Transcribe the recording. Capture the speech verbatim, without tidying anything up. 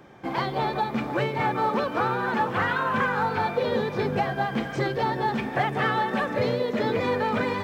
And never, we never were part of how I love you together, together. That's how it must be to live with.